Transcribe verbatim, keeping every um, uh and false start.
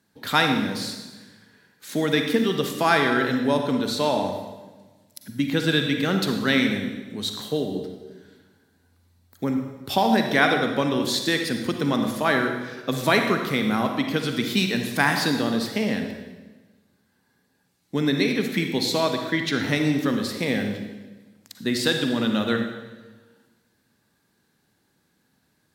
kindness, for they kindled a fire and welcomed us all, because it had begun to rain and was cold. When Paul had gathered a bundle of sticks and put them on the fire, a viper came out because of the heat and fastened on his hand. When the native people saw the creature hanging from his hand, they said to one another,